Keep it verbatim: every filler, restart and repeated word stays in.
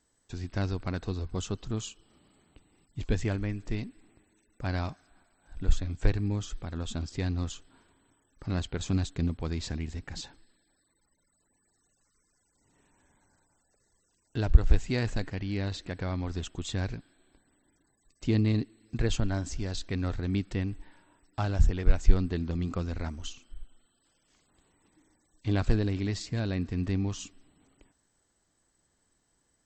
resucitado para todos vosotros, especialmente para los enfermos, para los ancianos, para las personas que no podéis salir de casa. La profecía de Zacarías que acabamos de escuchar tiene resonancias que nos remiten a la celebración del Domingo de Ramos. En la fe de la Iglesia la entendemos